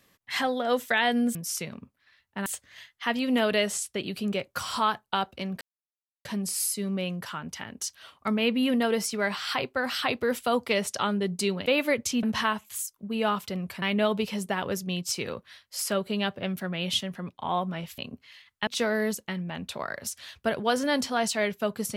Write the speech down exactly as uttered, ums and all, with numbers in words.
Hello, friends. Consume. And have you noticed that you can get caught up in consuming content? Or maybe you notice you are hyper, hyper focused on the doing. Favorite empaths we often can. I know because that was me too, soaking up information from all my things, teachers and mentors. But it wasn't until I started focusing